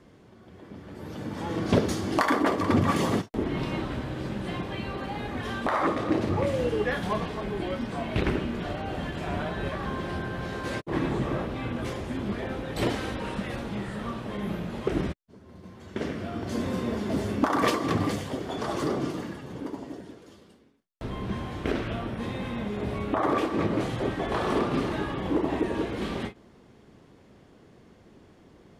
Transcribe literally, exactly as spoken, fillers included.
Ooh, that motherfucker was hard.